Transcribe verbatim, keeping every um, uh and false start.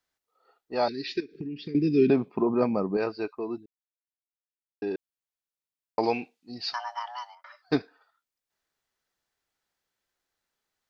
Yani işte kurumsalda da öyle bir problem var. Beyaz yaka olunca alım insan